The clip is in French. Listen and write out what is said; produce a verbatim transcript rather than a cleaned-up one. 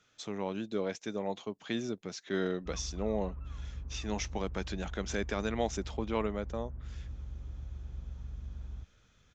aujourd'hui de rester dans l'entreprise parce que bah, sinon, euh, sinon je pourrais pas tenir comme ça éternellement. C'est trop dur le matin.